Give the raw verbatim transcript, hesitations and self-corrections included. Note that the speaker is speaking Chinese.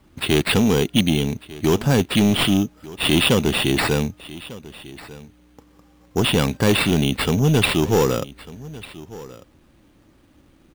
且成为一名犹太经师学校的学生。我想该是你成婚的时候了。